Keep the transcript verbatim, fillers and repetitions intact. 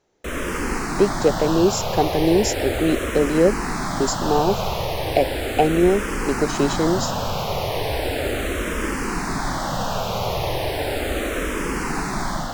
Big Japanese companies agreed earlier this month at annual negotiations